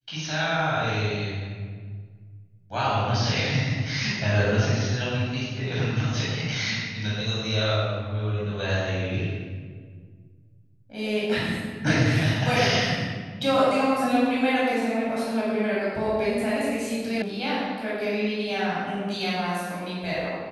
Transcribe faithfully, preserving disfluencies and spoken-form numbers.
Quizá, eh, wow, no sé. La verdad, si te suena muy triste, no sé. No tengo un día muy bonito para revivir. Bueno, yo, digamos, en lo primero que se me, o sea, en lo primero que puedo pensar es que si tuviera un guía, creo que viviría un día más con mi perro.